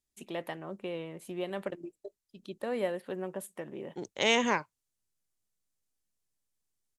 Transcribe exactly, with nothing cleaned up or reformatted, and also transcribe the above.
bicicleta, ¿no? Que si bien aprendiste chiquito, ya después nunca se te olvida. Ajá.